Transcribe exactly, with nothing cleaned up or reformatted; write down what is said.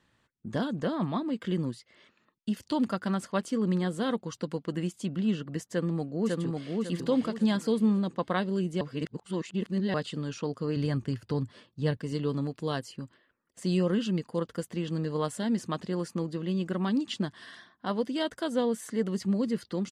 Да-да, мамой клянусь. И в том, как она схватила меня за руку, чтобы подвести ближе к бесценному гостю, гостю и в том, как неосознанно поправила идеальную шелковой лентой в тон ярко-зеленому платью. С ее рыжими, коротко стриженными волосами смотрелась на удивление гармонично, а вот я отказалась следовать моде в том,